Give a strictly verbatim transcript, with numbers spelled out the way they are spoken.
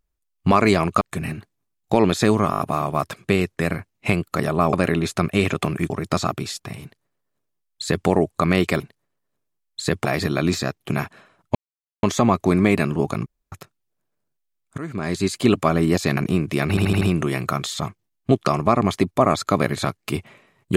Maria on kakkonen. Kolme seuraavaa ovat Peter, Henkka ja Laura. Kaverilistan ehdoton ykuri tasapistein. Se porukka meikällä, sepläisellä lisättynä, on sama kuin meidän luokan. Ryhmä ei siis kilpaile jäsenen Intian hindujen kanssa, mutta on varmasti paras kaverisakki,